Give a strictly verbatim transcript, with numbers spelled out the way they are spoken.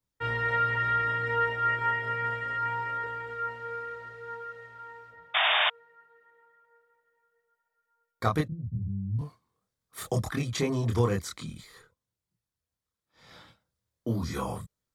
Kapitán v obklíčení dvoreckých. Ujo.